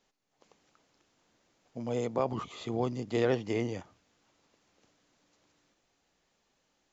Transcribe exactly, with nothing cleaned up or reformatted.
у моей бабушки сегодня день рождения